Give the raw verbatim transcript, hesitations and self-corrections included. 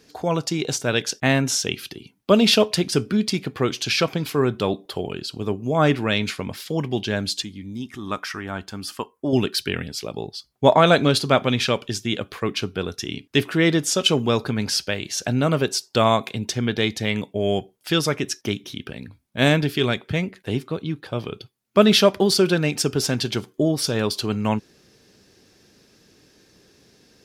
quality, aesthetics, and safety. Bunny Shop takes a boutique approach to shopping for adult toys, with a wide range from affordable gems to unique luxury items for all experience levels. What I like most about Bunny Shop is the approachability. They've created such a welcoming space, and none of it's dark, intimidating, or feels like it's gatekeeping. And if you like pink, they've got you covered. Bunny Shop also donates a percentage of all sales to a non-